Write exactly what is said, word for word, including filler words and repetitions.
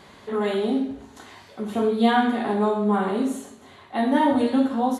rain from young and old mice. And then we look also